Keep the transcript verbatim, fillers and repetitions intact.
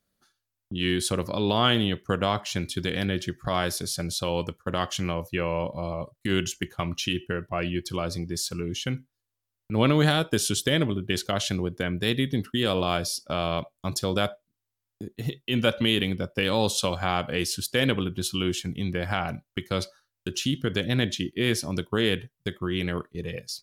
you sort of align your production to the energy prices, and so the production of your uh, goods become cheaper by utilizing this solution. And when we had this sustainability discussion with them, they didn't realize uh, until that in that meeting that they also have a sustainability solution in their hand, because the cheaper the energy is on the grid, the greener it is.